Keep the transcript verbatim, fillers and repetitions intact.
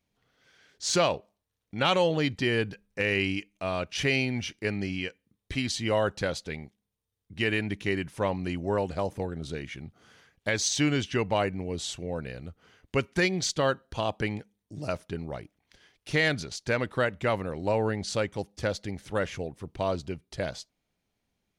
So, not only did a uh, change in the P C R testing get indicated from the World Health Organization as soon as Joe Biden was sworn in, but things start popping left and right. Kansas, Democrat governor lowering cycle testing threshold for positive tests.